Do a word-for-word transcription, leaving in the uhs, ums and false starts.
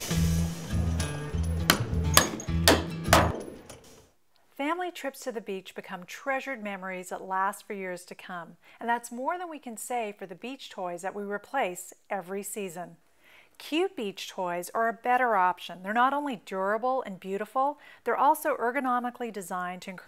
Family trips to the beach become treasured memories that last for years to come, and that's more than we can say for the beach toys that we replace every season. Cute beach toys are a better option. They're not only durable and beautiful, they're also ergonomically designed to